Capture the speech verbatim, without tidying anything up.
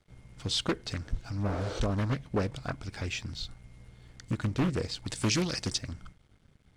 for scripting and running dynamic web applications. You can do this with visual editing